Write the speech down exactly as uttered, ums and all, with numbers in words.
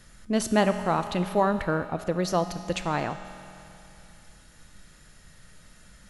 Miss Meadowcroft informed her of the result of the trial.